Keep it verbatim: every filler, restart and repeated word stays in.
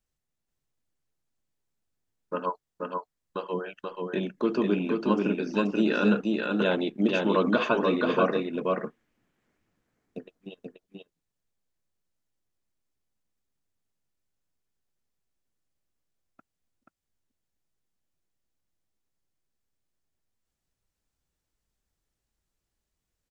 ما هو ما هو ما هو إيه؟ ما هو إيه؟ الكتب اللي في الكتب مصر اللي في بالذات مصر دي بالذات انا دي انا يعني مش يعني مش مرجحه زي اللي مرجحه زي بره. اللي بره.